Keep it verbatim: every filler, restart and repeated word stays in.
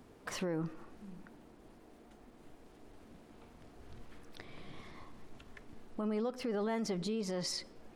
through. When we look through the lens of Jesus,